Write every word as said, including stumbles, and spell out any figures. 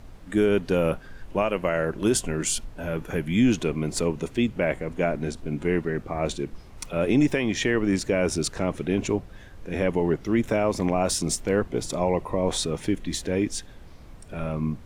good. Uh, a lot of our listeners have, have used them, and so the feedback I've gotten has been very, very positive. Uh, anything you share with these guys is confidential. They have over three thousand licensed therapists all across uh, fifty states. Um,